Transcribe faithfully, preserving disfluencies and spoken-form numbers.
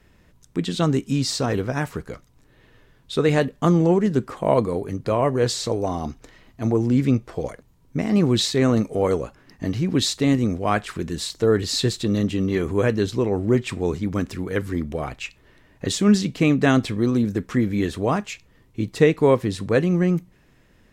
which is on the east side of Africa. So they had unloaded the cargo in Dar es Salaam and were leaving port. Manny was sailing oiler, and he was standing watch with his third assistant engineer, who had this little ritual he went through every watch. As soon as he came down to relieve the previous watch, he'd take off his wedding ring,